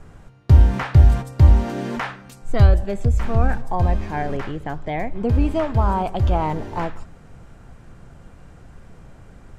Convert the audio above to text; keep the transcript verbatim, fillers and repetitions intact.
So this is for all my power ladies out there. The reason why, again, uh,